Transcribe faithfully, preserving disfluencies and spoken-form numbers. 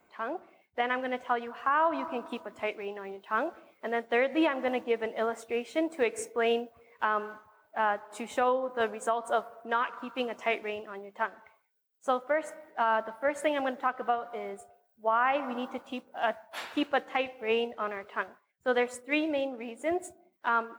tongue. Then I'm going to tell you how you can keep a tight rein on your tongue. And then thirdly, I'm going to give an illustration to explain, um, uh, to show the results of not keeping a tight rein on your tongue. So first, uh, the first thing I'm going to talk about is why we need to keep a, keep a tight rein on our tongue. So there's three main reasons. Um,